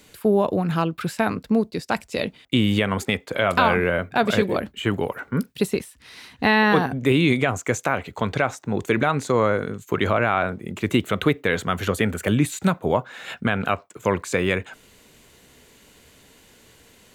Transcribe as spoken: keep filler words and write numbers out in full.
två och en halv procent mot just aktier. I genomsnitt över, ja, över tjugo år. tjugo år. Mm. Precis. Eh, och det är ju ganska stark kontrast mot, för ibland så får du höra kritik från Twitter som man förstås inte ska lyssna på, men att folk säger